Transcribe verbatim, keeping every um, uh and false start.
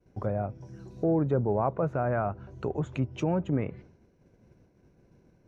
गया और जब वापस आया तो उसकी चोंच में